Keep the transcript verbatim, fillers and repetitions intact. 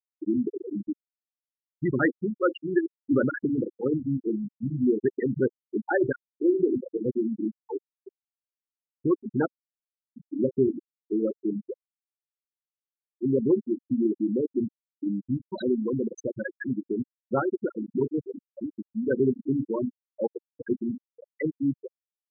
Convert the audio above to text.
Die bereits Fußballspiele Übernachtungen bei Freunden und Videowettkämpfe und all das ohne Unterbrechung durch Ausdruck. Kurz und knapp, die Locke oder Unter. In der Bundesliga die Mädchen in die vor allem Londoner Stadtteil angekommen, leitete eine Gruppe von zwanzig Spielerinnen in Uniform auf das Zeichen der endlich